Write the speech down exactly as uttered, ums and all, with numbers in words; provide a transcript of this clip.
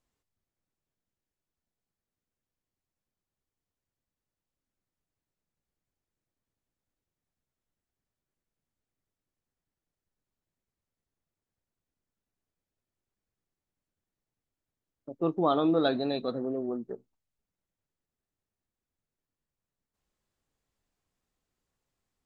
তোর খুব আনন্দ লাগছে না এই কথাগুলো বলতে?